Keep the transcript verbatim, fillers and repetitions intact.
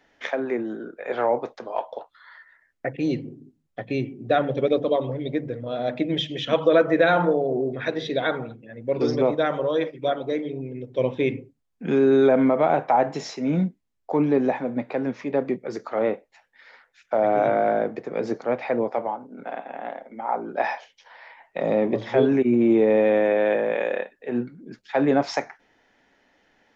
يخلي ال- الروابط تبقى اقوى. اكيد اكيد الدعم المتبادل طبعا مهم جدا، ما اكيد مش مش هفضل ادي دعم ومحدش يدعمني، يعني برضه لازم يبقى في بالظبط. دعم رايح ودعم جاي من من الطرفين. لما بقى تعدي السنين، كل اللي احنا بنتكلم فيه ده بيبقى ذكريات، اكيد فبتبقى ذكريات حلوة طبعا آه، مع الأهل. آه، مظبوط. بتخلي آه، ال- بتخلي نفسك